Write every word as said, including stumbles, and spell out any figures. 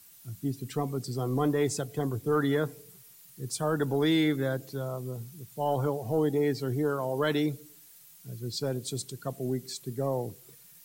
The Feast of Trumpets is on Monday, September thirtieth. It's hard to believe that uh, the, the fall holy days are here already. As I said, it's just a couple weeks to go.